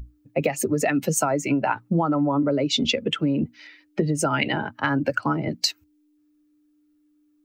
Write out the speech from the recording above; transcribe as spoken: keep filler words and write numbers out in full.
I guess it was emphasizing that one-on-one relationship between the designer and the client.